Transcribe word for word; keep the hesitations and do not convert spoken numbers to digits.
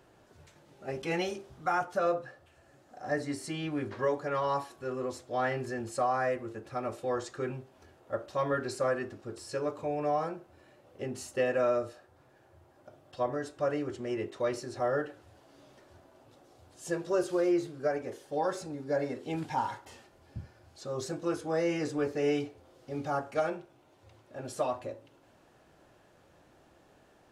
Like any bathtub, as you see, we've broken off the little splines inside with a ton of force cutting. Our plumber decided to put silicone on instead of plumber's putty, which made it twice as hard. Simplest way is you've got to get force and you've got to get impact. So simplest way is with a impact gun and a socket.